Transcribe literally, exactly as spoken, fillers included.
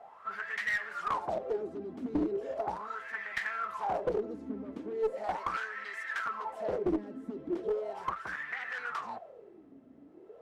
Now it's rough, it was in the pen. I heard from my moms, I do this for my friends. Had to earn this, I'ma tell God to begin.